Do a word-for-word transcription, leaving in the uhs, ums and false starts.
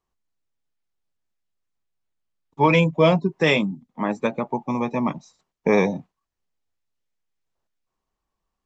Por enquanto tem, mas daqui a pouco não vai ter mais. É,